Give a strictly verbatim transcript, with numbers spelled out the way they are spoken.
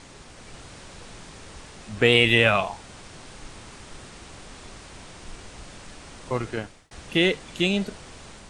Pero, ¿Por qué? ¿qué, quién, intro-